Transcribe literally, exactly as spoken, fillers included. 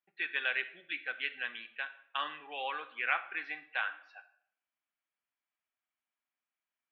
della Repubblica Vietnamita ha un ruolo di rappresentanza.